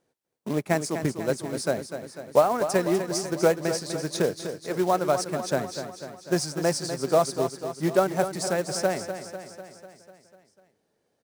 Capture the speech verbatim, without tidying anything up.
When we cancel people, that's what we say. Well, I want to tell you, this is the great message of the church. Every one of us can change. This is the message of the gospel. You don't have to say the same.